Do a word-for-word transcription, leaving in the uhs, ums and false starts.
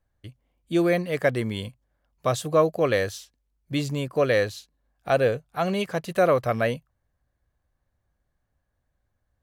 U N academy, बासुगाव college, Bijni college आरो आंनि खाथिथाराव थानाय